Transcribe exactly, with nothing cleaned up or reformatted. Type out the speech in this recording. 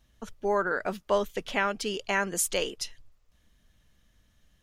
border of both the county and the state.